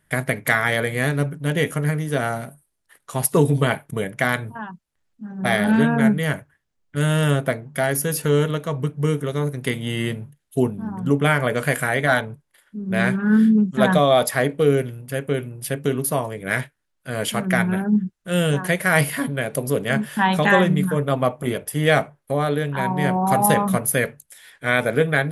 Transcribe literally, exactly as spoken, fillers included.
การแต่งกายอะไรเงี้ยณณเดชน์ค่อนข้างที่จะคอสตูมอะเหมือนกันค่ะอืแต่เรื่องนั้นเนี่มยเออแต่งกายเสื้อเชิ้ตแล้วก็บึกบึกแล้วก็กางเกงยีนหุ่นรูปค่ะร่างอะไรก็คล้ายๆกันอืนะมแล้วก็ค่ะใช้ปืนใช้ปืนใช้ปืนลูกซองอีกนะเอออืช็อตกันน่ะมเออคค่ะล้ายๆกันน่ะตรงส่วนเนี้ยคล้ายเขาก็กันเลยมีคนค่ะเอามาเปรียบเทียบเพราะว่าเรื่องอ๋นั้นเนี่ยคอนเซปต์อคอนเซปต์อ่าแต่เรื่องนั้น